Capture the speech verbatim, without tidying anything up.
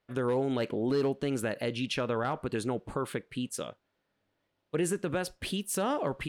their own like little things that edge each other out, but there's no perfect pizza. But is it the best pizza or pizza?